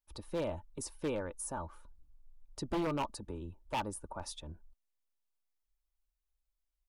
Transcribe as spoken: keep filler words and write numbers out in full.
To fear is fear itself. To be or not to be, that is the question.